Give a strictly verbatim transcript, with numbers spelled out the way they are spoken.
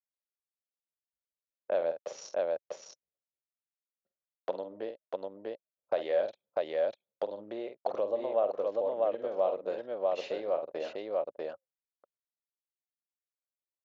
Evet, evet. Bunun bir bunun bir hayır, hayır. Bunun bir kuralı mı vardı, kuralı mı vardı, mı vardı, mı vardı, bir şey vardı ya. Şey vardı ya.